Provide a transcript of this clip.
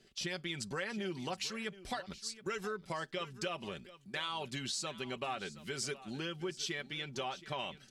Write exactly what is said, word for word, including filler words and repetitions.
Champion's brand new luxury apartments, River Park of Dublin. Now do something about it. Visit live with champion dot com.